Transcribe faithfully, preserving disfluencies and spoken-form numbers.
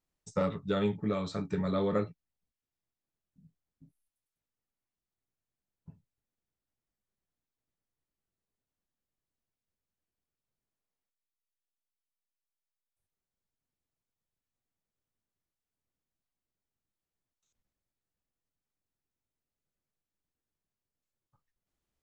estar ya vinculados al tema laboral.